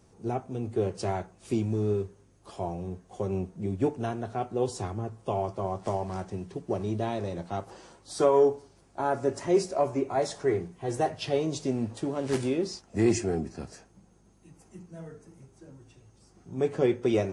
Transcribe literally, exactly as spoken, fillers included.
ลับมันเกิดจากฝีมือของคนอยู่ยุคนั้นนะครับแล้วสามารถต่อต่อต่อมาถึงทุกวันนี้ได้เลยนะครับ so uh, the taste of the ice cream has that changed in two hundred years değişmeyen bir tat it, it never it never changes ไม่เคยเปลี่ยน